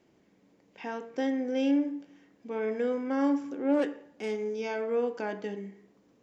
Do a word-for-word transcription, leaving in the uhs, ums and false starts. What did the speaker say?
Pelton Link Bournemouth Road and Yarrow Garden